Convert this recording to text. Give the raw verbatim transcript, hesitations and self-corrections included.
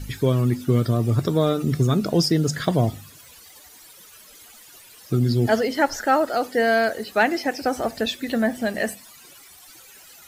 ich vorher noch nichts gehört habe. Hat aber ein interessant aussehendes Cover. Irgendwie so. Also ich habe Scout auf der, ich meine, ich hatte das auf der Spielemesse in Essen